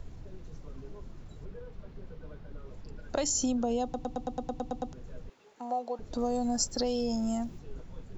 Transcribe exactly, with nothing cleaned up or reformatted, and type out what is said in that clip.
спасибо я могут твое настроение